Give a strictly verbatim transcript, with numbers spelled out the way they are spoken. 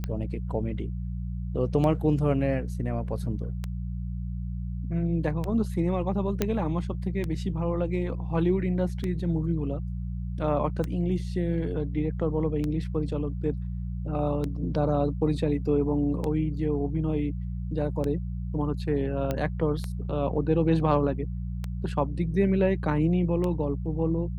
অনেকে কমেডি। তো তোমার কোন ধরনের সিনেমা পছন্দ? উম, দেখো বন্ধু, সিনেমার কথা বলতে গেলে আমার সব থেকে বেশি ভালো লাগে হলিউড ইন্ডাস্ট্রির যে মুভিগুলো, অর্থাৎ ইংলিশ যে ডিরেক্টর বলো বা ইংলিশ পরিচালকদের আহ, দ্বারা পরিচালিত, এবং ওই যে অভিনয় যারা করে তোমার হচ্ছে অ্যাক্টরস, ওদেরও বেশ ভালো লাগে। তো সব দিক দিয়ে মিলাই কাহিনী বলো, গল্প বলো,